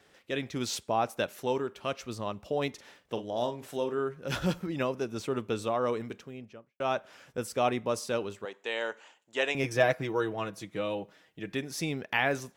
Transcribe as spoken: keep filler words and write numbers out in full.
getting to his spots. That floater touch was on point. The long floater, you know, the, the sort of bizarro in-between jump shot that Scottie busts out was right there, getting exactly where he wanted to go. You know, didn't seem as